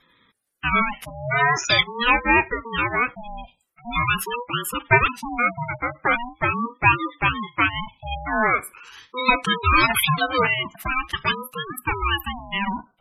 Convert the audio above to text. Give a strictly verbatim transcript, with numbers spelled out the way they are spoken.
Lo que